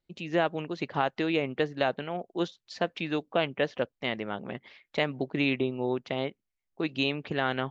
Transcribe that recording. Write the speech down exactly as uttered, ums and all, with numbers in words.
चीजें आप उनको सिखाते हो या इंटरेस्ट दिलाते हो ना, उस सब चीजों का इंटरेस्ट रखते हैं दिमाग में। चाहे बुक रीडिंग हो, चाहे कोई गेम खिलाना